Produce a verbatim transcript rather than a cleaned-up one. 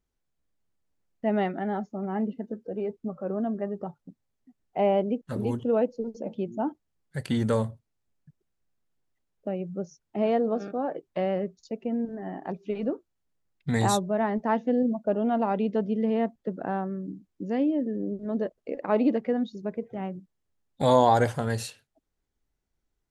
تمام، انا اصلا عندي حته طريقه مكرونه بجد تحفه. آه ليك طب ليك في قول. الوايت صوص اكيد، صح؟ اكيد اه. طيب بص، هي الوصفه آه تشيكن آه الفريدو. ماشي. عباره عن، انت عارف المكرونه العريضه دي اللي هي بتبقى م، زي النود... عريضه كده، مش سباكيتي عادي. اه عارفها ماشي.